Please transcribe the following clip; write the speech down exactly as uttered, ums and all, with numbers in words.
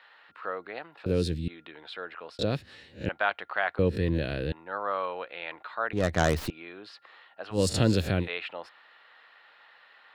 program for those of you doing surgical stuff. And I'm about to crack open uh, the neuro and cardiac I C Us, as well as tons of foundational